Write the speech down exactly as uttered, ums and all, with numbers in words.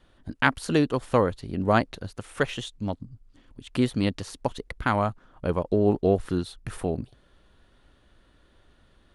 an absolute authority in right as the freshest modern, which gives me a despotic power over all authors before me.